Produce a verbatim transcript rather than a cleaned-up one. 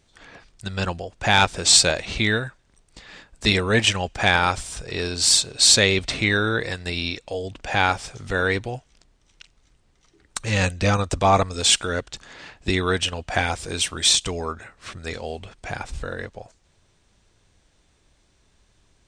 The minimal path is set here. The original path is saved here in the old path variable. And down at the bottom of the script, the original path is restored from the old path variable.